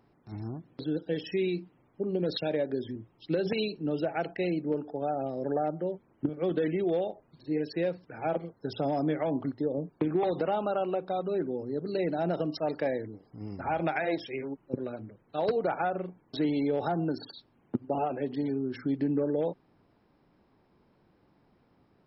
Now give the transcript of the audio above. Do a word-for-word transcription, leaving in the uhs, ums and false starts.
زقشي كل مساريا جزيو لذي نزعركي يدول كوا أورلاندو نعود ليو زي سيف حر تسامعهم كلتيهم يلو دراما الله كادو يلو يبلين أنا خمس سال كايلو حرنا عايش في أورلاندو أود حر زي يوهانس بحال هجي شويدن دولو